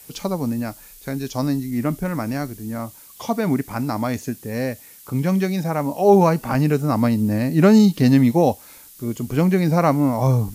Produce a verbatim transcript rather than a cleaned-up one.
쳐다보느냐. 제가 이제 저는 이제 이런 표현을 많이 하거든요. 컵에 물이 반 남아있을 때 긍정적인 사람은 어우 아이 반이라도 남아있네 이런 개념이고, 그 좀 부정적인 사람은 어우